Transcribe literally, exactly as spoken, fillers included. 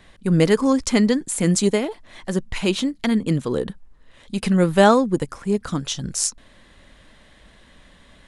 Your medical attendant sends you there as a patient and an invalid. You can revel with a clear conscience.